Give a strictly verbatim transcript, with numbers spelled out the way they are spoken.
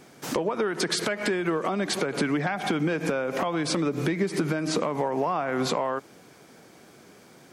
But whether it's expected or unexpected, we have to admit that probably some of the biggest events of our lives are